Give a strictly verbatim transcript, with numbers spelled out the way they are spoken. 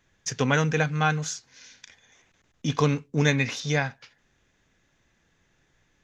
se tomaron de las manos y con una energía